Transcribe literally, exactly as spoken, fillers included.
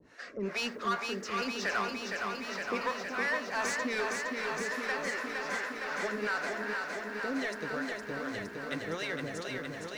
and be confrontational. It requires us to defend one another. Then there's the word, and earlier, and earlier, and earlier.